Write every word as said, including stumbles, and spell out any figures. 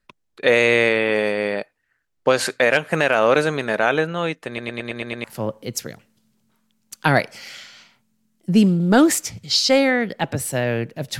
Eh, pues eran generadores de minerales, ¿no? Y tenían... It's real. All right. The most shared episode of